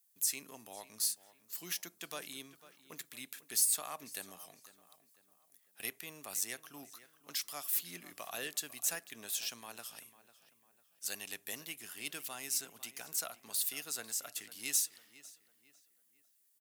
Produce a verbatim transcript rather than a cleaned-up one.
um zehn Uhr morgens, frühstückte bei ihm und blieb bis zur Abenddämmerung. Repin war sehr klug und sprach viel über alte wie zeitgenössische Malerei. Seine lebendige Redeweise und die ganze Atmosphäre seines Ateliers